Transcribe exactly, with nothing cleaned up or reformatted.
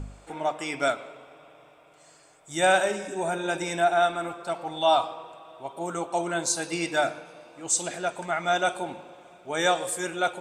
رقيبا يا أيها الذين آمنوا اتقوا الله وقولوا قولا سديدا يصلح لكم أعمالكم ويغفر لكم